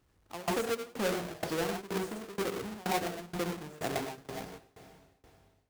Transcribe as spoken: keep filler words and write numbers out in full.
Außerdem können Sternwissen über Inhalte und Kenntnis erlangt werden.